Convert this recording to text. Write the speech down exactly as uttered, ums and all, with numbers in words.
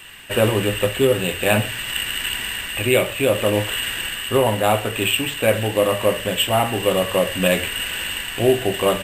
hogy ott a környéken riadt fiatalok rohangáltak, és Schuster bogarakat, meg Schwab bogarakat, meg pókokat